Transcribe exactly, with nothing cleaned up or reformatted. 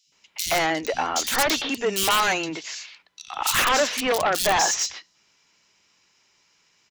and uh, try to keep in mind uh, how to feel our best